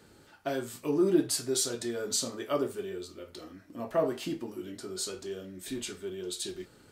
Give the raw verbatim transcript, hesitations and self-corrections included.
I've alluded to this idea in some of the other videos that I've done, and I'll probably keep alluding to this idea in future videos too.